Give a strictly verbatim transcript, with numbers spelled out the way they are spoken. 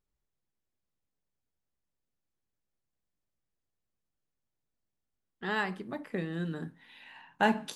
Ah, que bacana. Aqui